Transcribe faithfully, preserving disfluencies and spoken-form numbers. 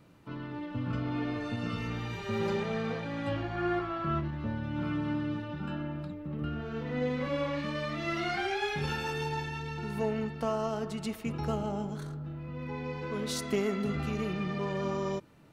Vontade de ficar, mas tendo que ir embora.